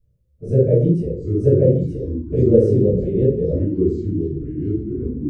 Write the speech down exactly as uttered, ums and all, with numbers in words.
Заходите, заходите, пригласил он приветливо.